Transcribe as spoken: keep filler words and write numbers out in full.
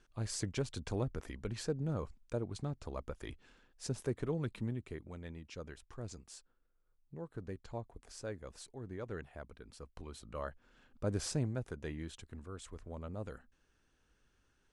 I suggested telepathy, but he said no, that it was not telepathy, since they could only communicate when in each other's presence. Nor could they talk with the Sagoths or the other inhabitants of Pellucidar by the same method they used to converse with one another.